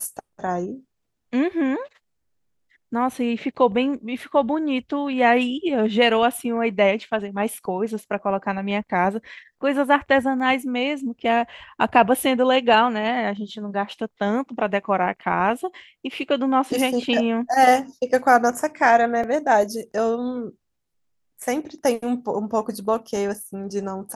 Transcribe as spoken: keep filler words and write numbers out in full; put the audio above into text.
Extrair. Uhum. Nossa, e ficou bem, e ficou bonito, e aí eh, gerou assim uma ideia de fazer mais coisas para colocar na minha casa, coisas artesanais mesmo, que a- acaba sendo legal, né? A gente não gasta tanto para decorar a casa e fica do nosso E fica, jeitinho. é, fica com a nossa cara, né? É verdade. Eu sempre tenho um, po- um pouco de bloqueio, assim, de não